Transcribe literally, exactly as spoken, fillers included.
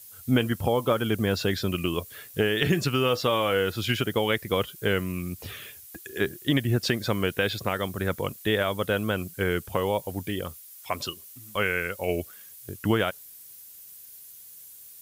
Men vi prøver at gøre det lidt mere sexet, end det lyder. Øh, indtil videre, så, øh, så synes jeg, det går rigtig godt. Øhm, øh, en af de her ting, som Dasha snakker om på det her bånd, det er, hvordan man øh, prøver at vurdere fremtiden. Mm. Øh, og øh, du og jeg